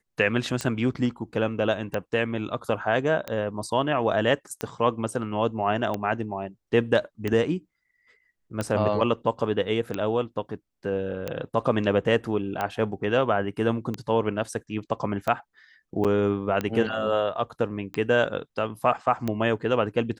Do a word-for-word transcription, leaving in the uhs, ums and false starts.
تعملش مثلا بيوت ليك والكلام ده، لا انت بتعمل اكتر حاجه آه، مصانع والات استخراج مثلا مواد معينه او معادن معينه. تبدا بدائي، مثلا اه. بتولد طاقه بدائيه في الاول، طاقه آه، طاقه من النباتات والاعشاب وكده، وبعد كده ممكن تطور من نفسك تجيب طاقه من الفحم، وبعد كده م- اكتر من كده بتاع فح- فحم وميه وكده. بعد كده